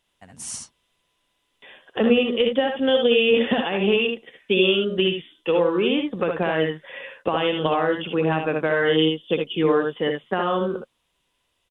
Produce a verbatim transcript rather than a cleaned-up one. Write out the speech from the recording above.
I mean, it definitely, I hate seeing these stories because by and large we have a very secure system